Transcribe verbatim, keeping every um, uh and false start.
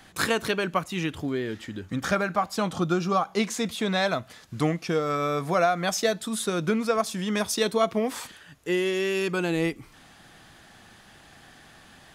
Très très belle partie j'ai trouvé, Tude. Une très belle partie entre deux joueurs exceptionnels. Donc euh, voilà, merci à tous de nous avoir suivis. Merci à toi Ponf. Et bonne année.